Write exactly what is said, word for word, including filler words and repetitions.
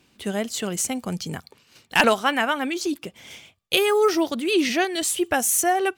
culturelle sur les cinq continents. Alors, en avant la musique. Et aujourd'hui, je ne suis pas seule